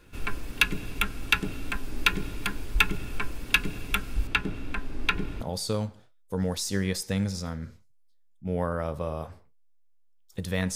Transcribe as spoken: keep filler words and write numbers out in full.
Also, for more serious things, as I'm more of a advanced